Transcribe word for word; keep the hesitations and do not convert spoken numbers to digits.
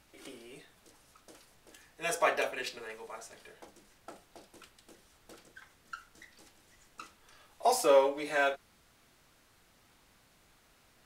E. And that's by definition of an angle bisector. Also, we have